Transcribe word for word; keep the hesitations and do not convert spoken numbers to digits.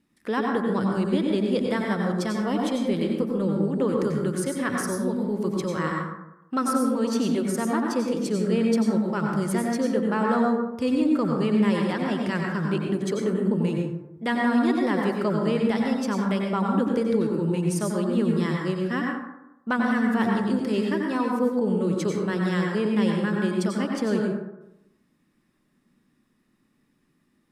Club được mọi người biết đến hiện đang là một trang web chuyên về lĩnh vực nổ hũ đổi thưởng được xếp hạng số một khu vực châu Á. Mặc dù mới chỉ được ra mắt trên thị trường game trong một khoảng thời gian chưa được bao lâu, thế nhưng cổng game này đã ngày càng khẳng định được chỗ đứng của mình. Đáng nói nhất là việc cổng game đã nhanh chóng đánh bóng được tên tuổi của mình so với nhiều nhà game khác. Bằng hàng vạn những ưu thế khác nhau vô cùng nổi trội mà nhà game này mang đến cho khách chơi.